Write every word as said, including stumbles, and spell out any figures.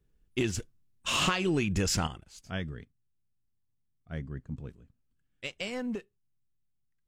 is highly dishonest. I agree. I agree completely. And